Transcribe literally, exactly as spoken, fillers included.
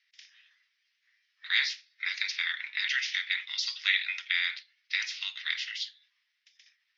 Chris McIntyre and Andrew Champion also played in the band Dancefloor Crashers.